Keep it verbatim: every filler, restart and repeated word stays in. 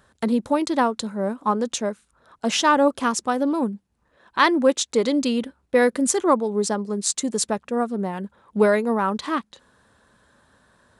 and he pointed out to her on the turf a shadow cast by the moon, and which did indeed bear a considerable resemblance to the spectre of a man wearing a round hat.